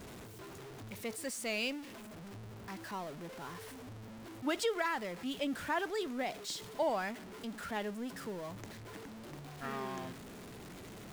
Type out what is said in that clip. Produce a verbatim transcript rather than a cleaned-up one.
If it's the same, I call it ripoff. Would you rather be incredibly rich or incredibly cool? Um,